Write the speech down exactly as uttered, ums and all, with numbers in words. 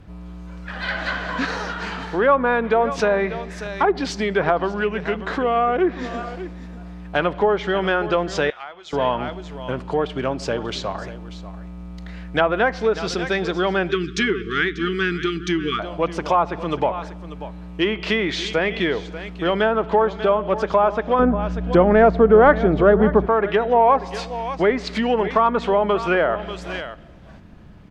Real men don't say, I just need to have a really good cry. And of course, real men don't say, I was wrong. And of course, we don't say we're sorry. Now, the next list is some things that real men don't do, right? Real men don't do what? What's the classic from the book? E. Quiche, thank you. Real men, of course, don't, what's the classic one? Don't ask for directions, right? We prefer to get lost, waste fuel, and promise we're almost there.